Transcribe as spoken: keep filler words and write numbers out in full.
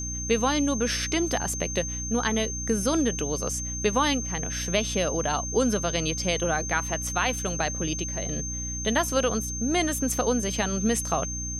Wir wollen nur bestimmte Aspekte, nur eine gesunde Dosis. Wir wollen keine Schwäche oder Unsouveränität oder gar Verzweiflung bei PolitikerInnen. Denn das würde uns mindestens verunsichern und misstrauen.